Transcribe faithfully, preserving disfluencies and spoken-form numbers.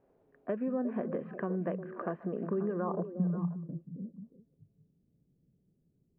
Everyone had that scumbag classmate going around.